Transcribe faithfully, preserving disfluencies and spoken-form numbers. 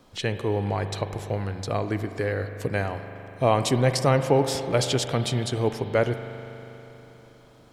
Lomachenko, my top performance. I'll leave it there for now. Uh, until next time, folks, let's just continue to hope for better